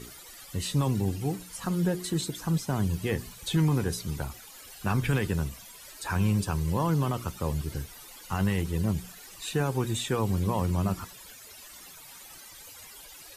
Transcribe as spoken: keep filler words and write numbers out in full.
신혼부부 삼백칠십삼 쌍에게 질문을 했습니다. 남편에게는 장인 장모와 얼마나 가까운지를, 아내에게는 시아버지 시어머니와 얼마나 가까운지를